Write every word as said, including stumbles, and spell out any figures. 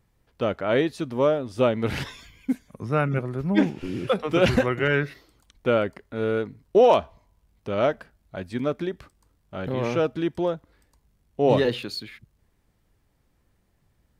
Так, а эти два замерли. Замерли. Ну, что ты предлагаешь? Так, о! Так, один отлип. Ариша отлипла. О! Я сейчас ищу.